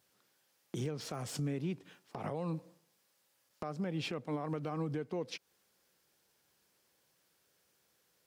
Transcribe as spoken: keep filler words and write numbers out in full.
El s-a smerit, faraon s-a smerit și el până la urmă, dar nu de tot.